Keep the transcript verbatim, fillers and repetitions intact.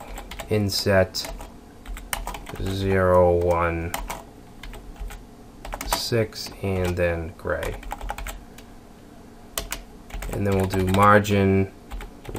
inset zero one six and then gray. And then we'll do margin